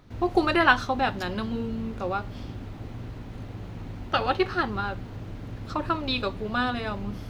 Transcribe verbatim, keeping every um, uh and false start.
ว่ากูไม่ได้รักเขาแบบนั้นนะมึงแต่ว่าแต่ว่าที่ผ่านมาเขาทำดีกับกูมากเลยอ่ะมึง